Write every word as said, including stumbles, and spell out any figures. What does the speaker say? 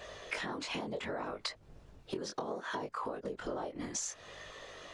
Count handed her out. He was all high courtly politeness.